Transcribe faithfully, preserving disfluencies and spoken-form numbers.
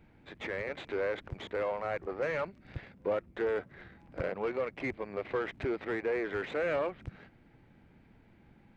It's a chance to ask them to stay all night with them, but uh, and we're going to keep them the first two or three days ourselves.